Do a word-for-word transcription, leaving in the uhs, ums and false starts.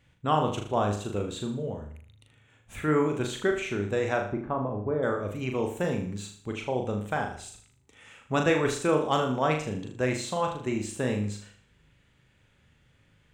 Knowledge applies to those who mourn. Through the Scripture, they have become aware of evil things which hold them fast. When they were still unenlightened, they sought these things